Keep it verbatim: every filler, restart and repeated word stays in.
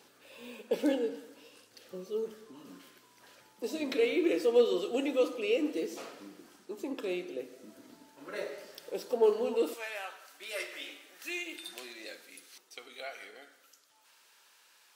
Es increíble, somos los únicos clientes. Es increíble. Hombre. Es como el mundo fea. V I P. Sí. Muy V I P. So we got here.